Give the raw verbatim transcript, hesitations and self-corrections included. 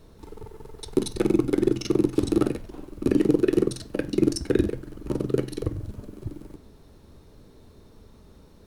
Кристиан говорит, что он узнает. На него донес один из коллег, молодой актер.